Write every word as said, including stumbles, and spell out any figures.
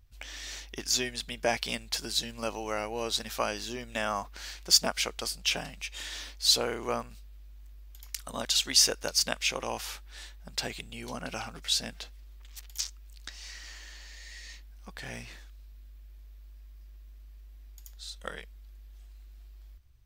it zooms me back into the zoom level where I was, and if I zoom now, the snapshot doesn't change. So um, I might just reset that snapshot off and take a new one at one hundred percent. Okay. Sorry.